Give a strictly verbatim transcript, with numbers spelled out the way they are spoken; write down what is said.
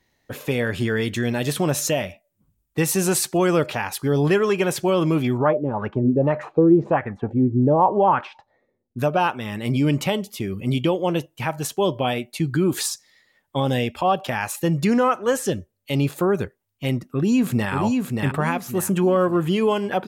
fair here, Adrian. I just want to say, this is a spoiler cast. We are literally going to spoil the movie right now, like in the next thirty seconds. So if you've not watched The Batman and you intend to, and you don't want to have this spoiled by two goofs on a podcast, then do not listen any further and leave now. Leave now. And perhaps leave listen now. to our review on episode